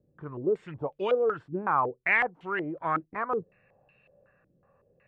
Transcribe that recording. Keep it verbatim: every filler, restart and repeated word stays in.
can listen to Oilers Now ad-free on Amazon.